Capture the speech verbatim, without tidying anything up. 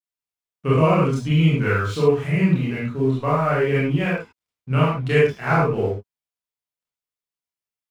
The thought of its being there, so handy and close by, and yet not get-atable.